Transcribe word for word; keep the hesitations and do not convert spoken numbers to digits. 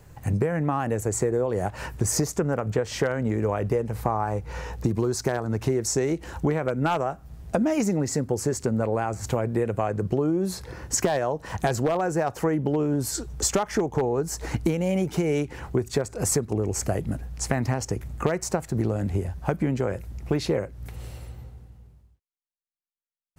And bear in mind, as I said earlier, the system that I've just shown you to identify the blue scale in the key of C, we have another amazingly simple system that allows us to identify the blues scale as well as our three blues structural chords in any key with just a simple little statement. It's fantastic. Great stuff to be learned here. Hope you enjoy it. Please share it.